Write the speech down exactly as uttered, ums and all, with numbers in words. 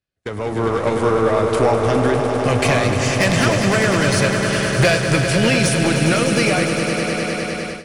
Of over over uh, twelve hundred. Okay. And how rare is it that the police would know the